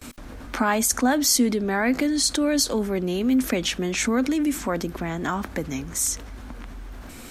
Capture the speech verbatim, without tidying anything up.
Price Club sued American stores over name infringement shortly before the grand openings.